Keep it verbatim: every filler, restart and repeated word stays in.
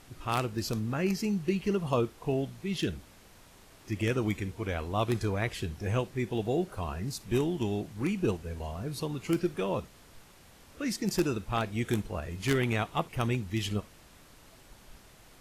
part of this amazing beacon of hope called Vision. Together we can put our love into action to help people of all kinds build or rebuild their lives on the truth of God. Please consider the part you can play during our upcoming Vision.